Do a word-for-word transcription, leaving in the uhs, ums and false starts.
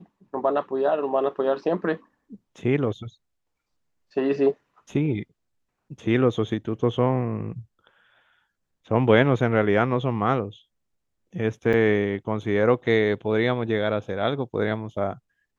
nos van a apoyar, nos van a apoyar siempre. Sí, los, Sí, sí. sí, sí, los sustitutos son, son buenos, en realidad no son malos. Este, considero que podríamos llegar a hacer algo, podríamos a,